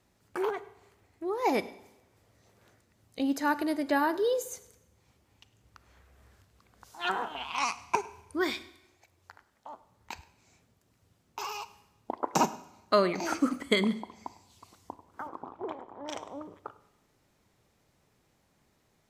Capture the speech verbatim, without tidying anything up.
What? What? Are you talking to the doggies? What? Oh, you're pooping.